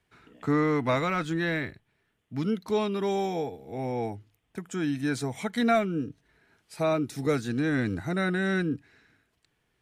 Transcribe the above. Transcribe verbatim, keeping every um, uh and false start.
예. 그 마가라 중에 문건으로 어, 특조위기에서 확인한 사안 두 가지는 하나는